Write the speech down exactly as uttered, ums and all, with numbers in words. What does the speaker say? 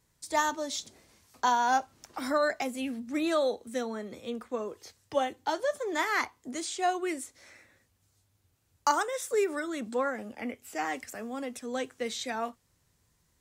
established uh, her as a real villain, in quotes. But other than that, this show is honestly really boring, and it's sad because I wanted to like this show.